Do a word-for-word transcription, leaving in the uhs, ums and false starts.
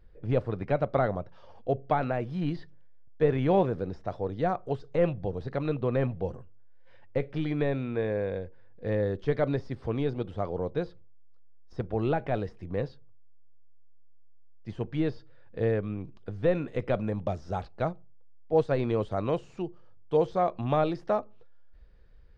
διαφορετικά τα πράγματα. Ο Παναγής περιόδευε στα χωριά ως έμπορος, έκαμνε τον έμπορο. Έκλεινε ε, ε, και έκαμνε συμφωνίες με τους αγρότες σε πολλά καλές τιμές, τις οποίες ε, δεν έκαμνε μπαζάρκα. Πόσα είναι ο σανός σου, τόσα μάλιστα